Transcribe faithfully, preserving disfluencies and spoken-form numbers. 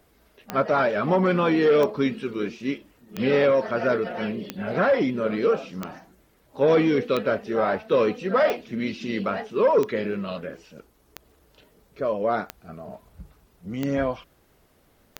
またやもめの家を食いつぶし、見栄を飾るために長い祈りをします。こういう人たちは人一倍厳しい罰を受けるのです。今日はあの見栄を